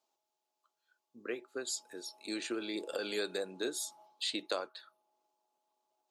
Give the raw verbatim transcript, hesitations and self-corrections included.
Breakfast is usually earlier than this, she thought.